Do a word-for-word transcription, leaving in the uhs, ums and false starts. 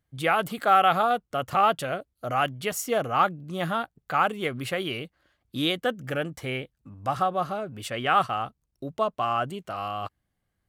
ज्याधिकारः तथा च राज्यस्य राज्ञः कार्यविषये एतद् ग्रन्थे बहवः विषयाः उपपादिताः।